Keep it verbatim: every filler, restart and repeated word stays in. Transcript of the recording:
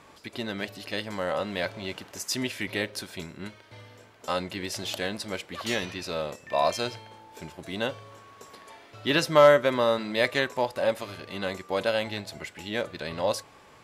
Zu Beginn möchte ich gleich einmal anmerken, hier gibt es ziemlich viel Geld zu finden an gewissen Stellen, zum Beispiel hier in dieser Vase, fünf Rubine. Jedes Mal, wenn man mehr Geld braucht, einfach in ein Gebäude reingehen, zum Beispiel hier, wieder hinaus.